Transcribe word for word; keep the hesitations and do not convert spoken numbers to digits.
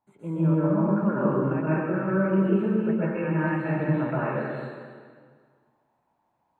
in your own clothes by preferring even with recognized identifiers.